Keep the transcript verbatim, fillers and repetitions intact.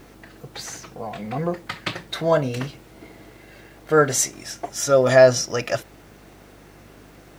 oops, wrong number, twenty vertices. So it has like a